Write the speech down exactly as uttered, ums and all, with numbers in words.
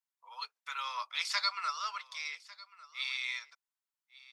Oh, pero ahí sácame una duda porque eh,